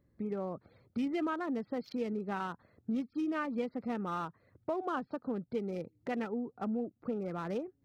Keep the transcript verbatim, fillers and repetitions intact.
ပြီးတော့ဒီဇင်ဘာလ၂၈ရက်နေ့ကမြစ်ကြီးနားရဲစခန်းမှာပုံမှန်၁၇နဲ့ကနဦးအမှုဖွင့်ခဲ့ပါတယ်